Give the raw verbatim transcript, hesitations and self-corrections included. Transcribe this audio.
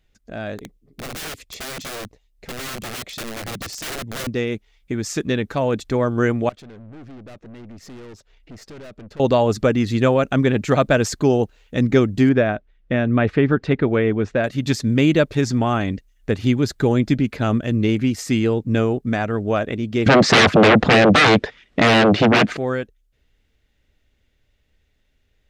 uh, life-changing career direction where he decided one day he was sitting in a college dorm room watching a movie about the Navy SEALs. He stood up and told all his buddies, you know what, I'm going to drop out of school and go do that. And my favorite takeaway was that he just made up his mind that he was going to become a Navy SEAL no matter what. And he gave himself no plan B, and he went for it.